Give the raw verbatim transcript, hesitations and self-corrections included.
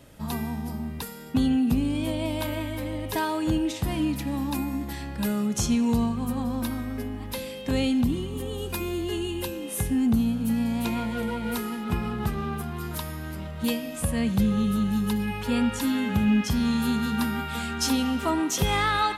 明月倒映水中，勾起我对你的思念。夜色一片静寂，清风悄